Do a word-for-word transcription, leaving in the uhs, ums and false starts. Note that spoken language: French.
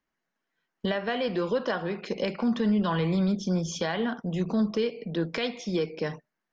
La vallée de Retaruk est contenue dans les limites initiales du comté de Kaitieke.